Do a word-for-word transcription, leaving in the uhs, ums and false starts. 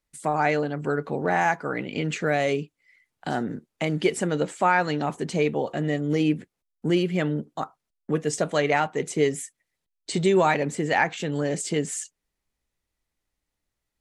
file in a vertical rack or an in tray, um, and get some of the filing off the table, and then leave leave him with the stuff laid out that's his to-do items, his action list, his